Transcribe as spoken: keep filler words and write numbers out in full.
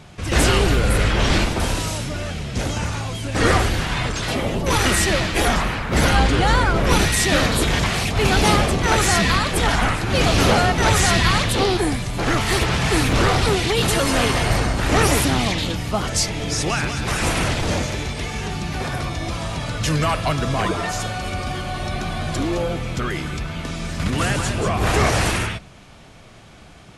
Slap! Do not undermine yourself. Duel three. Let's rock!